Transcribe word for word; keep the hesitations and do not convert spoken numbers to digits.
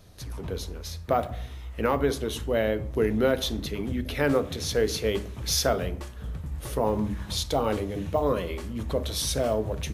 of the business. But in our business, where we're in merchanting, you cannot dissociate selling from styling and buying. You've got to sell what you